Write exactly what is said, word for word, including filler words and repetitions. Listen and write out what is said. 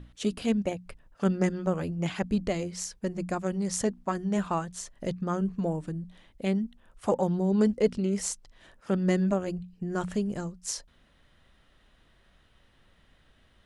She came back, remembering the happy days when the governess had won their hearts at Mount Morven, and, for a moment at least, remembering nothing else.